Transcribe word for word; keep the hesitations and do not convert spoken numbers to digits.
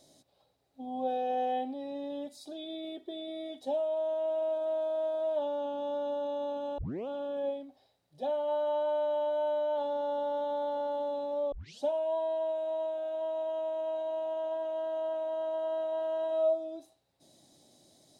when it's sleepy time, down south.